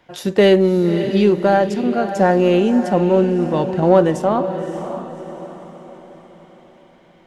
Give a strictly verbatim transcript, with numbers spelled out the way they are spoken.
주된 이유가 청각장애인 전문 뭐 병원에서